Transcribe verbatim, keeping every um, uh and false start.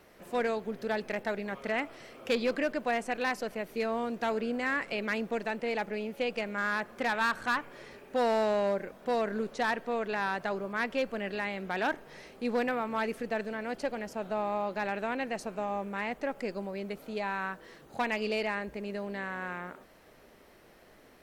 Foro Cultural Tres Taurinos Tres, que yo creo que puede ser la asociación taurina eh, más importante de la provincia y que más trabaja por, por luchar por la tauromaquia y ponerla en valor. Y bueno, vamos a disfrutar de una noche con esos dos galardones, de esos dos maestros que, como bien decía Juan Aguilera, han tenido una...